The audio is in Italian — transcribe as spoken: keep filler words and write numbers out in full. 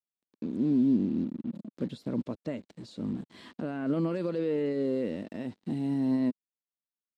Mhmm, voglio stare un po' attenta insomma. Allora, l'onorevole, ehm, ehm